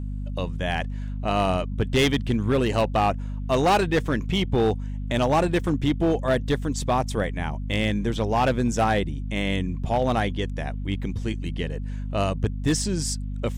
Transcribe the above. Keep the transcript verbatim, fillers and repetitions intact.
of that. Uh, but David can really help out a lot of different people, and a lot of different people are at different spots right now, and there's a lot of anxiety, and Paul and I get that. We completely get it. Uh, but this is a